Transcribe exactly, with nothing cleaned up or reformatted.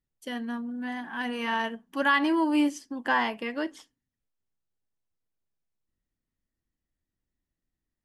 जन्म में, अरे यार पुरानी मूवीज का है क्या कुछ?